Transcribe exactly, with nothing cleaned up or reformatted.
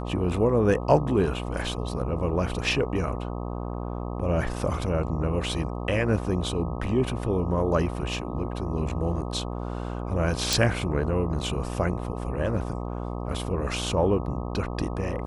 She was one of the ugliest vessels that ever left a shipyard, but I thought I had never seen anything so beautiful in my life as she looked in those moments, and I had certainly never been so thankful for anything as for her solid and dirty deck.